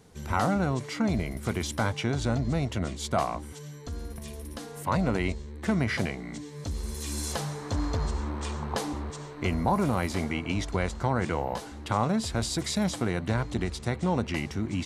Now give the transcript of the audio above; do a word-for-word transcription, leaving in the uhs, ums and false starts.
parallel training for dispatchers and maintenance staff. Finally, commissioning. In modernising the East-West Corridor, Thales has successfully adapted its technology to East